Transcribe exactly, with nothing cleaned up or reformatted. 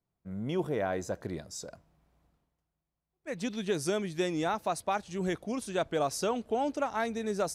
mil reais a criança. O pedido de exame de D N A faz parte de um recurso de apelação contra a indenização